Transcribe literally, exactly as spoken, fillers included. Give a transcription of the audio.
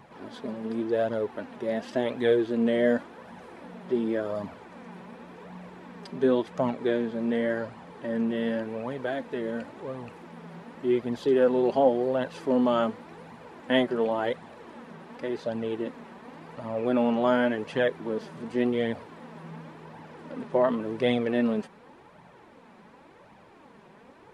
I'm just going to leave that open. Gas tank goes in there. The uh, bilge pump goes in there. And then way back there, well, you can see that little hole. That's for my anchor light, in case I need it. I went online and checked with Virginia Department of Game and Inland